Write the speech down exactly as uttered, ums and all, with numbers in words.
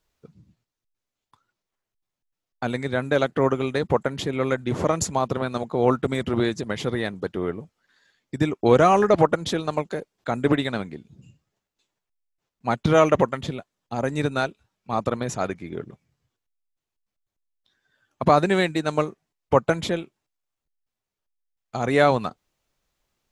അല്ലെങ്കിൽ രണ്ട് ഇലക്ട്രോഡുകളുടെ പൊട്ടൻഷ്യലിലുള്ള ഡിഫറൻസ് മാത്രമേ നമുക്ക് വോൾട്ട് മീറ്റർ ഉപയോഗിച്ച് മെഷർ ചെയ്യാൻ പറ്റുകയുള്ളൂ. ഇതിൽ ഒരാളുടെ പൊട്ടൻഷ്യൽ നമ്മൾക്ക് കണ്ടുപിടിക്കണമെങ്കിൽ മറ്റൊരാളുടെ പൊട്ടൻഷ്യൽ അറിഞ്ഞിരുന്നാൽ മാത്രമേ സാധിക്കുകയുള്ളൂ. അപ്പൊ അതിനുവേണ്ടി നമ്മൾ പൊട്ടൻഷ്യൽ അറിയാവുന്ന